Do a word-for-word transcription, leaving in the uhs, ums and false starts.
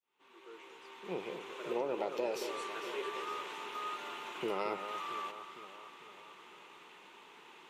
Mm-hmm. I don't know about this. Nah.